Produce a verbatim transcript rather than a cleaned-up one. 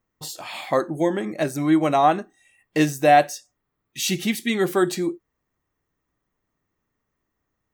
heartwarming as the movie went on is that she keeps being referred to